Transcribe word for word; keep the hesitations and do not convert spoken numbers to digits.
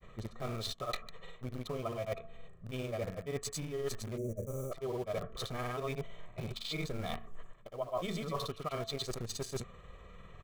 It's kind of stuck between like being at a bit tears to being with that personality, and he's chasing that. While he's also trying to change his consistency